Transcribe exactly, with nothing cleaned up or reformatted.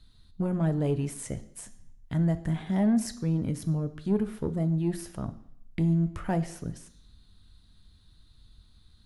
where my lady sits, and that the hand screen is more beautiful than useful, being priceless.